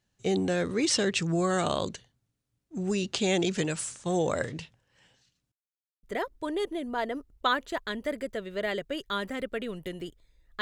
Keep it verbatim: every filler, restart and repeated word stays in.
In the research world, we can't even afford. పునర్నిర్మాణం పాఠ్య అంతర్గత వివరాలపై ఆధారపడి ఉంటుంది.